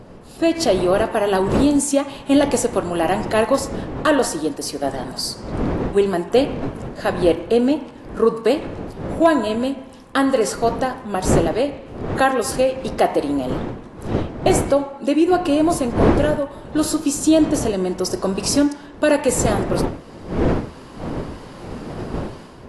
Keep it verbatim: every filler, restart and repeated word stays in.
Fecha y hora para la audiencia en la que se formularán cargos a los siguientes ciudadanos: Wilman T., Javier M., Ruth B., Juan M., Andrés J., Marcela B., Carlos G. y Catherine L. Esto debido a que hemos encontrado los suficientes elementos de convicción para que sean procesados.